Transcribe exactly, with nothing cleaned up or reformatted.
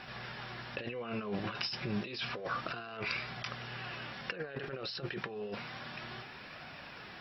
and you want to know what these are for. Um, I never know, some people